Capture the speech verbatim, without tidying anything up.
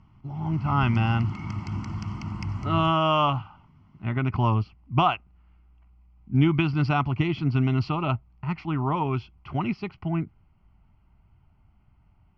Long time, man. Uh, they're going to close. But new business applications in Minnesota actually rose twenty-six point